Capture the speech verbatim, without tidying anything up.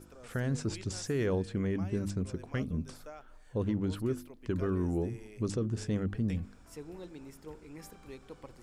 Francis de Sales, who made Vincent's acquaintance while he was with de Berulle, was of the same opinion.